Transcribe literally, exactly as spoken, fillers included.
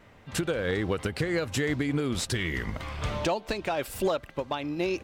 Today with the K F J B News Team. Don't think I flipped, but my na-